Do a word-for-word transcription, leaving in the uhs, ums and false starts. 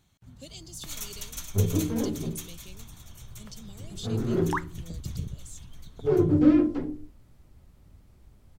Put industry leading, difference making, and tomorrow shaping on your to-do list.